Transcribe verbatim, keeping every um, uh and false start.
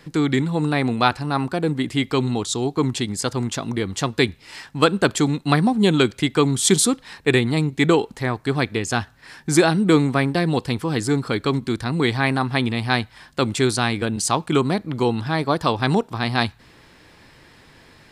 Từ đến hôm nay mùng ba tháng năm, các đơn vị thi công một số công trình giao thông trọng điểm trong tỉnh vẫn tập trung máy móc nhân lực thi công xuyên suốt để đẩy nhanh tiến độ theo kế hoạch đề ra. Dự án đường vành đai một thành phố Hải Dương khởi công từ tháng mười hai năm hai nghìn không trăm hai mươi hai, tổng chiều dài gần sáu ki lô mét gồm hai gói thầu hai mươi mốt và hai mươi hai.